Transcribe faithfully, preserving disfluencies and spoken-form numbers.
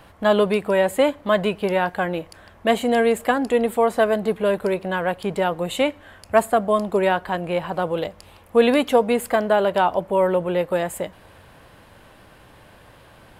na lobby koi ase madi kiria karni machineries kan twenty-four seven deploy kuri kina rakhi dia goise rasta bon kuria khan ge hada bole hulwi twenty-four kanda laga opor lo bole koi ase